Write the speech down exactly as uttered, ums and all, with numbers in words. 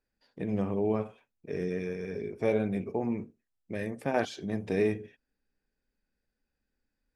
ان هو آه، فعلا الام ما ينفعش ان انت ايه.